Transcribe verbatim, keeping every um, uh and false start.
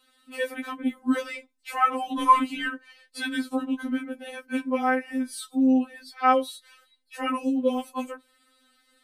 Yes, the company really trying to hold on here to this verbal commitment they have been by his school, his house, trying to hold off other